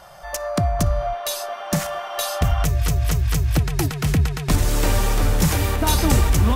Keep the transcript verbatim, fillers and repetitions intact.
Satu